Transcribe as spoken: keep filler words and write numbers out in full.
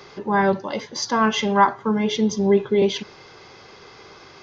wildlife, astonishing rock formations, and recreational